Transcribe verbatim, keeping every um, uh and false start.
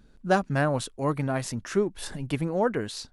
That man was organizing troops and giving orders.